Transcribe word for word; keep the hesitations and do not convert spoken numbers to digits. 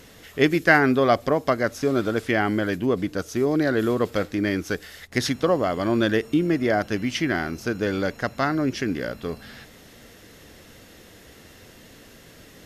evitando la propagazione delle fiamme alle due abitazioni e alle loro pertinenze, che si trovavano nelle immediate vicinanze del capanno incendiato.